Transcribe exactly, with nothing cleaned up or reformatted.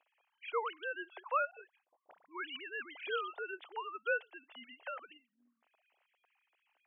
showing that it's a classic, winning in every show that it's one of the best in T V comedies.